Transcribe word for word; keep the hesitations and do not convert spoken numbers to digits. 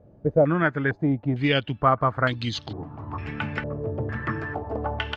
πιθανόν να τελεστεί η κηδεία του Πάπα Φραγκίσκου.